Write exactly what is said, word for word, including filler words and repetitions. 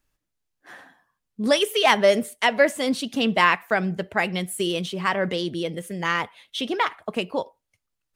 Lacey Evans, ever since she came back from the pregnancy and she had her baby and this and that, she came back. Okay, cool.